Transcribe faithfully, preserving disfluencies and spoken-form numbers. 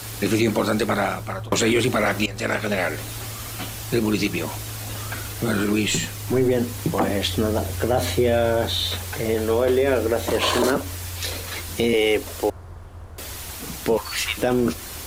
Eso es importante para, para todos ellos y para la clientela general del municipio. Bueno, Luis. Muy bien, pues nada, gracias eh, Noelia, gracias Ana, eh, por, por citarnos